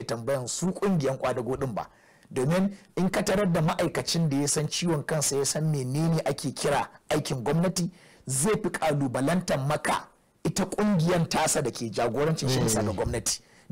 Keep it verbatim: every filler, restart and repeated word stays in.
tambayan su kungiyan kwadago din ba, domin in ka tarar da ma'aikacin da ya san ciwon kansa ya san menene ake kira aikin gwamnati zai fi kalubalantar maka ita kungiyan tasa da ke jagorancin shi bisa ga gwamnati